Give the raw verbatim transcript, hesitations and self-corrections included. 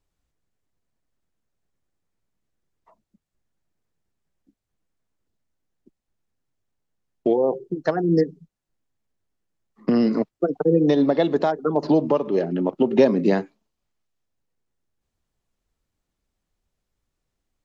وكمان ان مم. وخصوصاً كمان ان المجال بتاعك ده مطلوب برضو، يعني مطلوب جامد يعني.